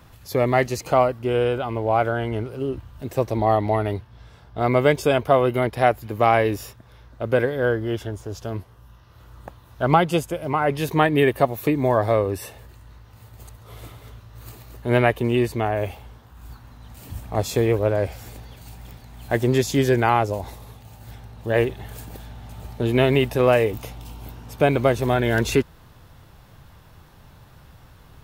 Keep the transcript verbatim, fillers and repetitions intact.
So I might just call it good on the watering and, until tomorrow morning. Um, eventually I'm probably going to have to devise a better irrigation system. I might just, I just might need a couple feet more hose. And then I can use my, I'll show you what I, I can just use a nozzle, right? There's no need to like spend a bunch of money on shit.